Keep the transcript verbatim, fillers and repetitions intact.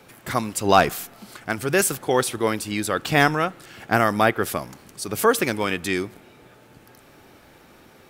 come to life. And for this, of course, we're going to use our camera and our microphone. So the first thing I'm going to do